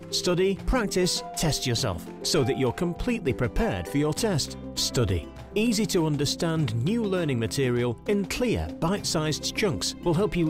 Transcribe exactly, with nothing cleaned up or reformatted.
Study, practice, test yourself so that you're completely prepared for your test. Study. Easy to understand new learning material in clear, bite-sized chunks will help you